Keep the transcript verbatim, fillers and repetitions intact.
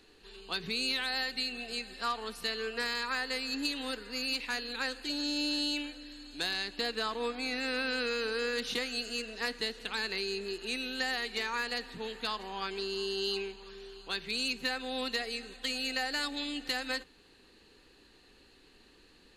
وفي عاد إذ أرسلنا عليهم الريح العقيم ما تذر من شيء أتت عليه إلا جعلته كالرميم وفي ثمود إذ قيل لهم تمتعوا